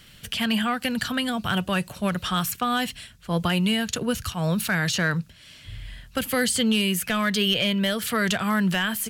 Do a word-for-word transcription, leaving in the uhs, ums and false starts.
Kenny Hargan coming up at about quarter past five, followed by Nuacht with Colin Farter. But first in news, Gardaí in Milford are investigating